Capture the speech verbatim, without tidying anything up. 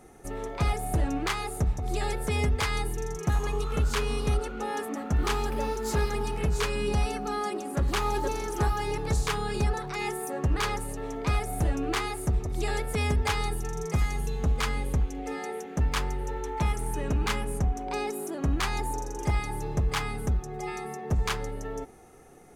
СМС, beauty dance. Мама, не кричи, я не поздно буду. Мама, не кричи, я его не забуду. Снова я пишу ему СМС, СМС, beauty dance. Dance, dance, dance, dance. СМС, СМС, dance, dance, dance, dance.